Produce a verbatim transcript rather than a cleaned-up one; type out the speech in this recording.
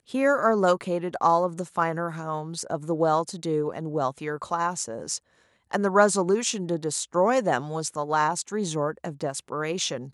Here are located all of the finer homes of the well-to-do and wealthier classes, and the resolution to destroy them was the last resort of desperation.